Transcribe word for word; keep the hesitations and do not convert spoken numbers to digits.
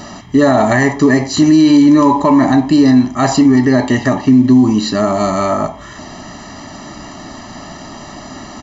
Yeah, I have to actually, you know, call my auntie and ask him whether I can help him do his uh